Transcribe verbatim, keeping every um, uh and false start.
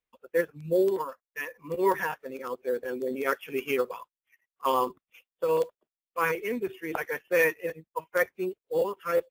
But there's more, more happening out there than when you actually hear about. Um, so by industry, like I said, it's affecting all types